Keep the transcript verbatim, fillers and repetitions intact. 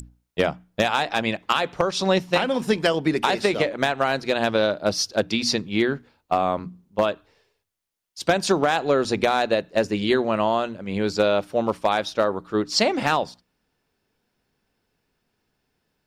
Yeah. Yeah. I, I mean, I personally think. I don't think that will be the case. I think though. Matt Ryan's going to have a, a, a decent year. Um, but Spencer Rattler is a guy that, as the year went on, I mean, he was a former five-star recruit. Sam Howell's